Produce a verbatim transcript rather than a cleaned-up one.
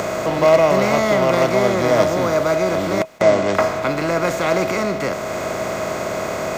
مباراة اثنين باقي له اخويا، باقي له اثنين. الحمد لله. بس عليك انت.